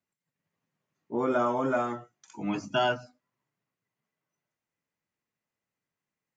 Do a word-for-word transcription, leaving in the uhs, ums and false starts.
Hola, hola, ¿cómo estás?